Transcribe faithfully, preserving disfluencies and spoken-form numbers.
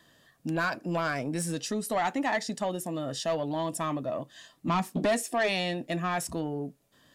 Not lying. This is a true story. I think I actually told this on the show a long time ago. My best friend in high school